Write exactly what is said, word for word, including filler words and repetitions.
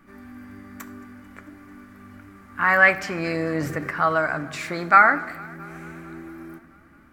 I like to use the color of tree bark.